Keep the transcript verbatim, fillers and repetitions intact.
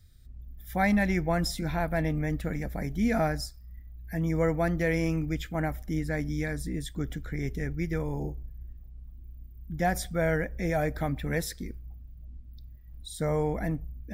Finally, once you have an inventory of ideas and you are wondering which one of these ideas is good to create a video, that's where A I come to rescue. So, and